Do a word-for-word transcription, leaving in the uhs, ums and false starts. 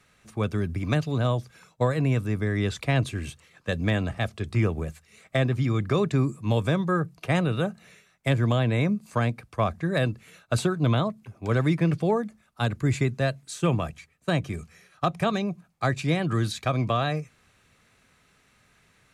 whether it be mental health or any of the various cancers that men have to deal with. And if you would go to Movember Canada, enter my name, Frank Proctor, and a certain amount, whatever you can afford, I'd appreciate that so much. Thank you. Upcoming, Archie Andrews coming by.